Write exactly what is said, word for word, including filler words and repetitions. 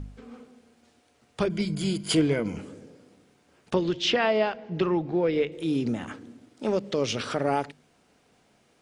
победителем, получая другое имя. И вот тоже характер.